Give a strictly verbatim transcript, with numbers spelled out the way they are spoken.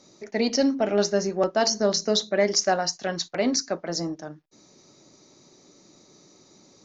caracteritzen per les desigualtats dels dos parells d'ales transparents que presenten.